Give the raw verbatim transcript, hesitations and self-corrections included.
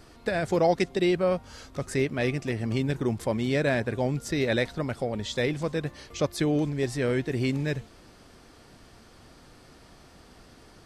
vorangetrieben. Da sieht man eigentlich im Hintergrund von mir der ganze elektromechanische Teil von der Station. Wir sind auch dahinter.